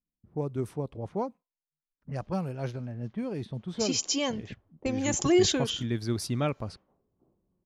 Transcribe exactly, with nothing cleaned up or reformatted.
fois, deux fois, trois fois. Et après, on les lâche dans la nature et ils sont tout seuls. Систен, Et je, ты et je, меня je pense, mais je pense слышишь? qu'il les faisait aussi mal parce que